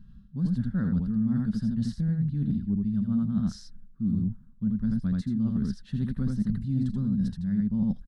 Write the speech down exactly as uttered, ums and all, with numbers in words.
Was to her what the remark of some despairing beauty would be among us, who, when pressed by two lovers, should express a confused willingness to marry both.